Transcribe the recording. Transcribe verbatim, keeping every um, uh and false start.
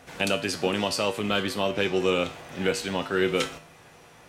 end up disappointing myself and maybe some other people that are invested in my career, but